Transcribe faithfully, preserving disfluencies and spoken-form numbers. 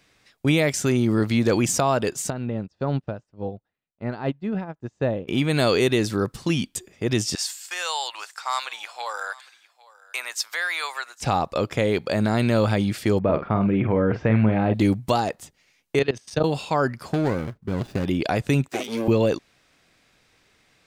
we actually reviewed that. We saw it at Sundance Film Festival. And I do have to say, even though it is replete, it is just filled with comedy horror. And it's very over the top, okay? And I know how you feel about comedy horror, same way I do. But it is so hardcore, Bill Shetty. I think that you will at